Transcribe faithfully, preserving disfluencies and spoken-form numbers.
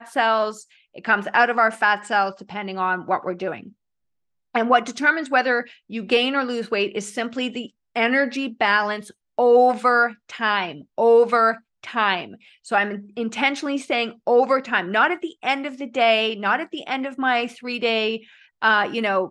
cells. It comes out of our fat cells depending on what we're doing. And what determines whether you gain or lose weight is simply the energy balance over time, over time. So I'm intentionally saying over time, not at the end of the day, not at the end of my three day, uh, you know,